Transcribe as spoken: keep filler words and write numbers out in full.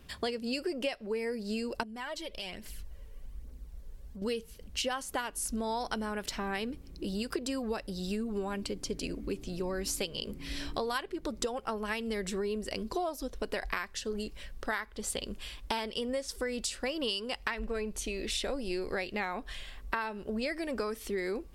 Like, if you could get where you, imagine if with just that small amount of time, you could do what you wanted to do with your singing. A lot of people don't align their dreams and goals with what they're actually practicing. And in this free training I'm going to show you right now, um, we are going to go through